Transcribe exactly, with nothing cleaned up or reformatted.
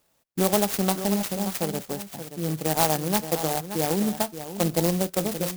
Luego las imágenes eran sobrepuestas y entregaban una fotografía única conteniendo todos los